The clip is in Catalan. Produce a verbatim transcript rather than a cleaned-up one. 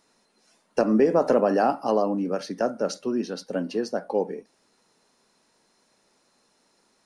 També va treballar a la Universitat d'Estudis Estrangers de Kobe.